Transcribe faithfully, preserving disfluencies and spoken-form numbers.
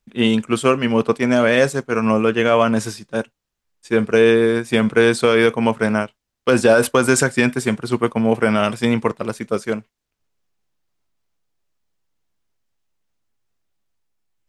E incluso mi moto tiene A B S, pero no lo llegaba a necesitar. Siempre, siempre he sabido cómo frenar. Pues ya después de ese accidente siempre supe cómo frenar sin importar la situación.